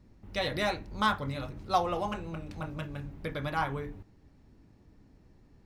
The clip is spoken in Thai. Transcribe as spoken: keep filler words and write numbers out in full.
แกอยากได้มากกว่านี้เหรอเราเราว่ามันมันมันมันเป็นไปไม่ได้เว้ย